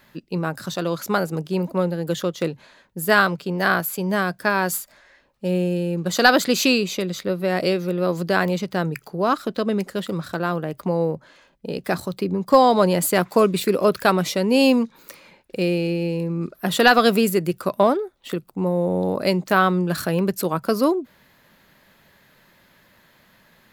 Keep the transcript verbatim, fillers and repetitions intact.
עם ההכחשה לאורך זמן, אז מגיעים כמו רגשות של זעם, קינה, שנאה, כעס. בשלב השלישי של שלבי האבל והאובדן, יש את המיקוח, יותר במקרה של מחלה, אולי כמו, קח אותי במקום, או אני אעשה הכל בשביל עוד כמה שנים. השלב הרביעי זה דיכאון, של כמו אין טעם לחיים בצורה כזו.